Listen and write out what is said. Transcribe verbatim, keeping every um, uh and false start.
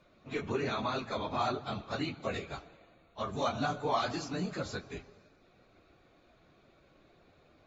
उनके बुरे अमाल का वबाल अनकरीब पड़ेगा और वो अल्लाह को आजिज नहीं कर सकते।